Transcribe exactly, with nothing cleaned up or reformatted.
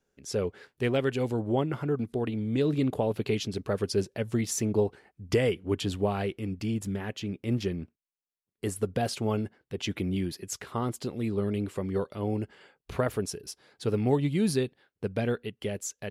So they leverage over one hundred forty million qualifications and preferences every single day, which is why Indeed's matching engine is the best one that you can use. It's constantly learning from your own preferences. So the more you use it, the better it gets at